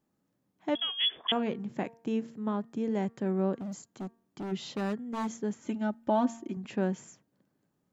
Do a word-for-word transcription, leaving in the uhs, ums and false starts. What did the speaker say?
Having a strong and effective multilateral institution is in Singapore's interest.